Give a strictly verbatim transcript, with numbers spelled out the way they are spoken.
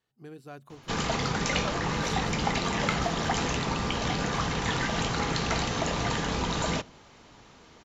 Mehmet Zahid Komutan.